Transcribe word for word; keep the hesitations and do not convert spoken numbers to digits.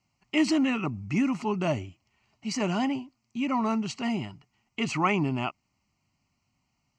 Isn't it a beautiful day? He said, honey, you don't understand. It's raining out.